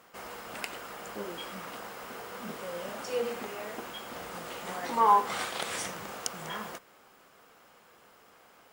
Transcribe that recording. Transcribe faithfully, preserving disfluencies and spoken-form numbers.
Teddy bear. Come on.